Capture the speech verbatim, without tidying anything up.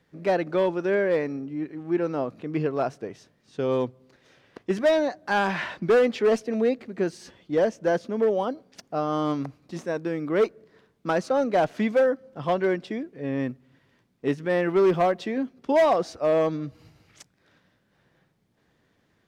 gotta go over there, and you, we don't know, it can be her last days. So it's been a very interesting week because, yes, that's number one. Um, she's not doing great. My son got fever, one hundred two, and it's been really hard too. Plus, um,